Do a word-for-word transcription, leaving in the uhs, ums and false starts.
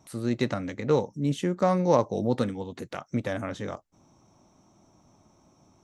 続いてたんだけど、にしゅうかんごはこう元に戻ってたみたいな話が